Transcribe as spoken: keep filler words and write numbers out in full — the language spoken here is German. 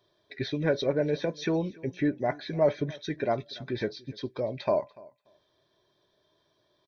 Die Gesundheitsorganisation empfiehlt maximal fünfzig Gramm zugesetzten Zucker am Tag.